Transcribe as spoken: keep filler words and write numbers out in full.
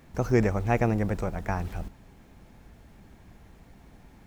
ก็คือเดี๋ยวคนไข้กำลังจะไปตรวจอาการครับ